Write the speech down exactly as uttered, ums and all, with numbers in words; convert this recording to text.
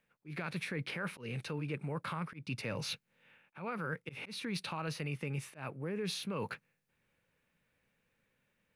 We've got to tread carefully until we get more concrete details. However, if history's taught us anything, it's that where there's smoke,